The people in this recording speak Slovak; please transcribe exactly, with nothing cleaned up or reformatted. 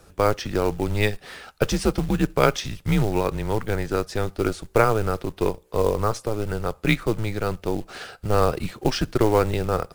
páčiť alebo nie. A či sa to bude páčiť mimovládnym organizáciám, ktoré sú práve na toto nastavené, na príchod migrantov, na ich ošetrovanie, na